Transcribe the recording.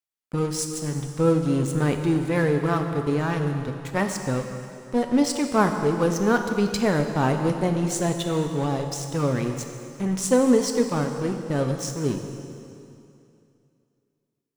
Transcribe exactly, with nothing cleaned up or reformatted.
Ghosts and bogies might do very well for the island of Tresco, but Mister Barkley was not to be terrified with any such old wives' stories, and so Mister Barkley fell asleep.